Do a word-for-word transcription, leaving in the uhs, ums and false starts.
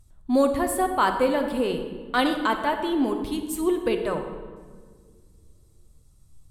मोठंसं पातेलं घे आणि आता ती मोठी चूल पेटव.